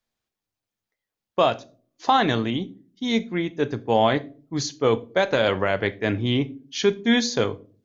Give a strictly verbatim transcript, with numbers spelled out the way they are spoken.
But, finally, he agreed that the boy, who spoke better Arabic than he, should do so.